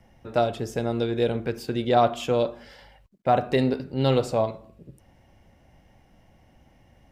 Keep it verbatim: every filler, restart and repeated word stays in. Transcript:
Cioè, stai andando a vedere un pezzo di ghiaccio partendo, non lo so,